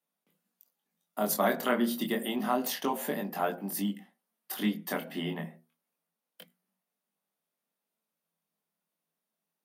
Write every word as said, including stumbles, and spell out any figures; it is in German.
Als weitere wichtige Inhaltsstoffe enthalten sie Triterpene.